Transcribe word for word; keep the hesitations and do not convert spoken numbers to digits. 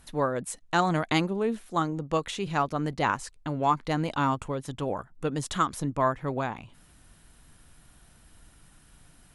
words, Eleanor angrily flung the book she held on the desk and walked down the aisle towards the door, but Miss Thompson barred her way.